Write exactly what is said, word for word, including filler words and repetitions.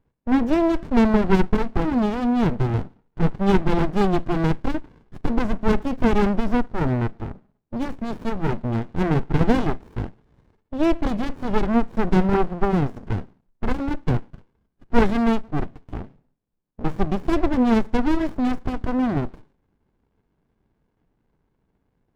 Но денег на новое пальто у нее не было, как не было денег и на то, чтобы заплатить аренду за комнату. Если сегодня она провалится, ей придется вернуться домой в Глазго. Прямо так, в кожаной куртке. До собеседования оставалось несколько минут.